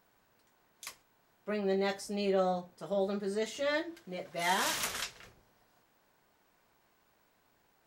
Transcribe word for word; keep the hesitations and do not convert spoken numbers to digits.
Bring the next needle to hold in position, knit back.